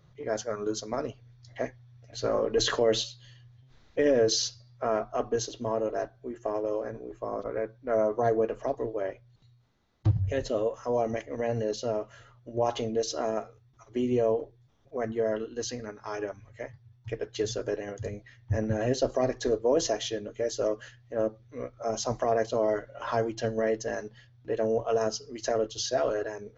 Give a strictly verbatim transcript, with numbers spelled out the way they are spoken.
you guys are going to lose some money. Okay, so this course is uh, a business model that we follow, and we follow that the uh, right way, the proper way. Okay, so what I recommend is uh, watching this uh, video when you're listing an item. Okay, get the gist of it and everything. And uh, here's a product to avoid section. Okay, so you know uh, some products are high return rates and they don't allow retailer to sell it, and